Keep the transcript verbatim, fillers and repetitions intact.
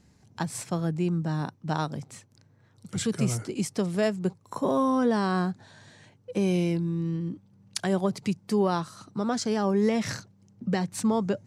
הספרדים בארץ. הוא פשוט הסתובב בכל העיירות פיתוח, ממש היה הולך בעצמו